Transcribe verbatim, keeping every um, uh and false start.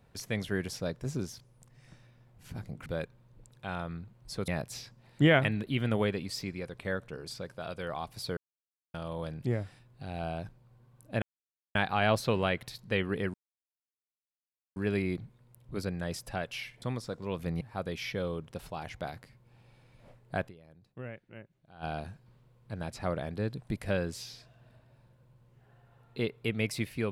There's things where you're just like, this is fucking, but um, so yeah, it's, yeah, and even the way that you see the other characters, like the other officers, you know, and yeah, uh, and I, I also liked they re- it really was a nice touch. It's almost like a little vignette how they showed the flashback at the end, right, right, uh, and that's how it ended because it it makes you feel